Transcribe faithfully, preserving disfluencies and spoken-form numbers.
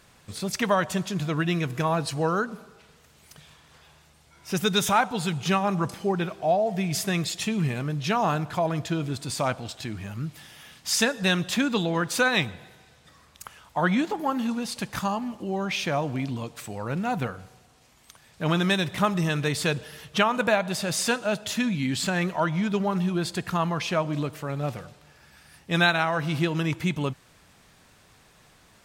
So let's give our attention to the reading of God's word. It says, the disciples of John reported all these things to him, and John, calling two of his disciples to him, sent them to the Lord, saying, are you the one who is to come, or shall we look for another? And when the men had come to him, they said, John the Baptist has sent us to you, saying, are you the one who is to come, or shall we look for another? In that hour he healed many people of